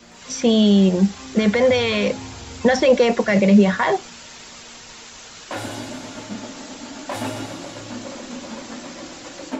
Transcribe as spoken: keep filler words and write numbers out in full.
Sí, depende, no sé en qué época querés viajar.